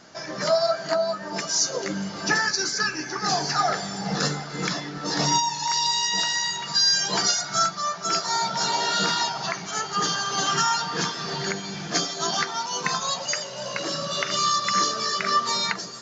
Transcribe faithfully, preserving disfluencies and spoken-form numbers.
Kansas City, come on, Kurt.